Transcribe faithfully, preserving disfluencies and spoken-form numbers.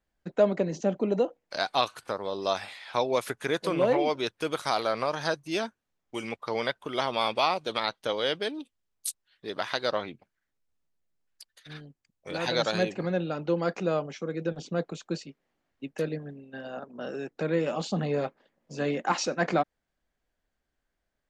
الطعم كان يستاهل كل ده؟ اكتر والله. هو فكرته ان هو والله. بيطبخ على نار هادية، والمكونات كلها مع بعض مع التوابل، يبقى حاجة رهيبة. مم. يبقى لا، ده حاجة انا سمعت رهيبة. كمان اللي عندهم اكله مشهوره جدا اسمها الكسكسي. دي بتالي من آه، بالتالي اصلا هي زي احسن اكله